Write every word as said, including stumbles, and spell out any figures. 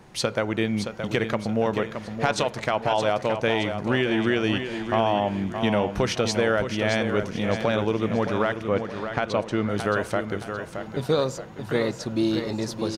upset that we didn't that get we a couple didn't, more, but couple hats more, off to Cal Poly. I thought they really, really, um, you know, pushed us there at the end with, you know, playing a little bit more direct, but hats off to him. It was very effective. It feels great to be in this position.